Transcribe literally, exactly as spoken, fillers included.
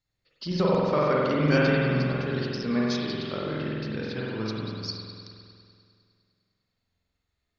Diese Opfer vergegenwärtigen uns natürlich diese menschliche Tragödie, die der Terrorismus ist.